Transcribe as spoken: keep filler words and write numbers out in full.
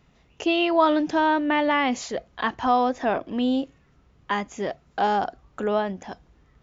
He volunteered my life, appointed me as a grunt.